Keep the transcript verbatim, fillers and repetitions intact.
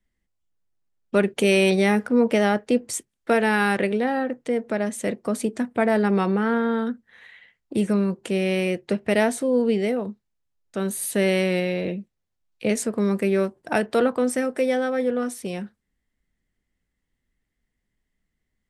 porque ella como que daba tips para arreglarte, para hacer cositas para la mamá y como que tú esperabas su video. Entonces, eso como que yo, a todos los consejos que ella daba yo los hacía.